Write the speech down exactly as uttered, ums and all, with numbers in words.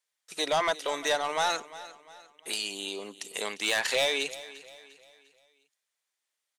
kilómetros un día normal y un, un día heavy.